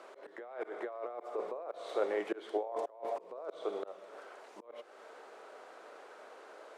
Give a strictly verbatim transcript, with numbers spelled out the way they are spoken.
the guy that got off the bus, and he just walked off the bus, and the